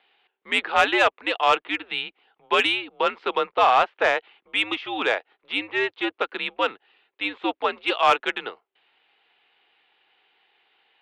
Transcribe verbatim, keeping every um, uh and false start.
मेघालय अपने ऑर्किड दी बड़ी बन-सबन्नता आस्तै भी मशहूर है, जिंदे च तकरीबन तीन सौ पंजी ऑर्किड न।